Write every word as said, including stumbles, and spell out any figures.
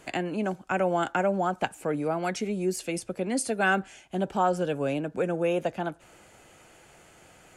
And, you know, I don't want I don't want that for you. I want you to use Facebook and Instagram in a positive way, in a, in a way that kind of